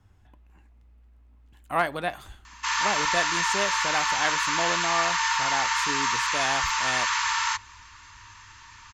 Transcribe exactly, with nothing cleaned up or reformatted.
All right, with that, all right, with that being said, shout out to Iverson Molinar. Shout out to the staff at